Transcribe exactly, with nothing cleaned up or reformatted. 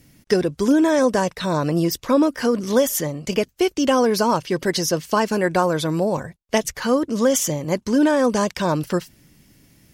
Go to Blue Nile dot com and use promo code LISTEN to get fifty dollars off your purchase of five hundred dollars or more. That's code LISTEN at Blue Nile dot com for